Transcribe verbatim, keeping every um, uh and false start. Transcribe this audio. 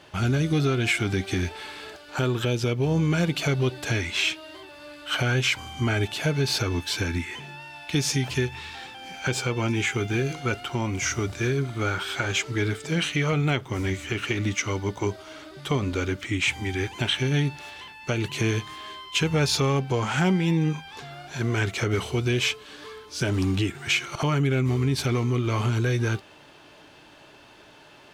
هنایی گزارش شده که الغضب مرکب الطیش، خشم مرکب سبکسریه. کسی که عصبانی شده و تند شده و خشم گرفته خیال نکنه که خیلی چابک و تند داره پیش میره، نه خیر، بلکه چه بسا با همین مرکب خودش زمینگیر بشه. آقا امیرالمومنین سلام الله علیه در